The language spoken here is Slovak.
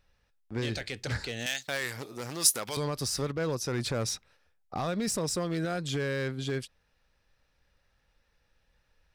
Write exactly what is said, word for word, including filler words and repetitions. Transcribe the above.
Nie také trpké, ne? Hej, hnusné. Potom ma to svrbelo celý čas. Ale myslel som ináč, že, že